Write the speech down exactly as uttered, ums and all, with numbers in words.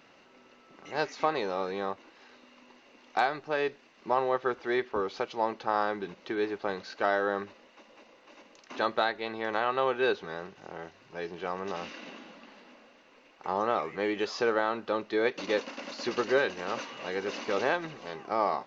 That's funny though, you know. I haven't played Modern Warfare three for such a long time, been too busy playing Skyrim. Jump back in here and I don't know what it is, man. Or, ladies and gentlemen, uh, I don't know. Maybe just sit around, don't do it, you get super good, you know. Like I just killed him, and oh,